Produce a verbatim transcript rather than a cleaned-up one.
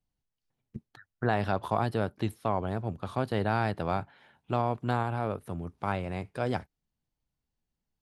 เป็นไรครับเขาอาจจะแบบติดสอบอะไรเงี้ยผมก็เข้าใจได้แต่ว่ารอบหน้าถ้าแบบสมมุติไปนะก็อยาก